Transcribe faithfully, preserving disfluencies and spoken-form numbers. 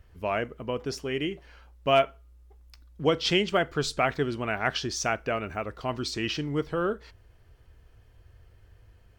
vibe about this lady. But what changed my perspective is when I actually sat down and had a conversation with her.